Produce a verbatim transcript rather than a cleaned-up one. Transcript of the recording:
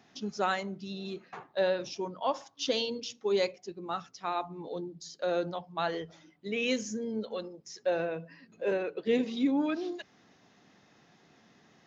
sein, die äh, schon oft Change-Projekte gemacht haben und äh, nochmal lesen und äh, äh, reviewen.